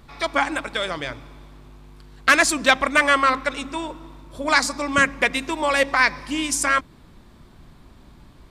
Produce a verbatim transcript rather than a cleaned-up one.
Coba anda percaya sampean. Anda sudah pernah ngamalkan itu khulasatul madat itu mulai pagi sampai